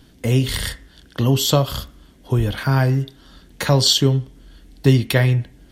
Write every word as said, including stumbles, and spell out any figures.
eich, glywsoch, hwyrhau, calsiwm, deugain,